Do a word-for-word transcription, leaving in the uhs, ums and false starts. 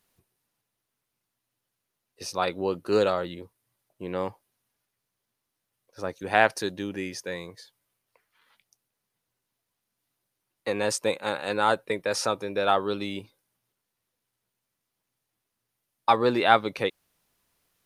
it's like, what good are you? You know? It's like you have to do these things. And that's thing, and I think that's something that I really, I really advocate.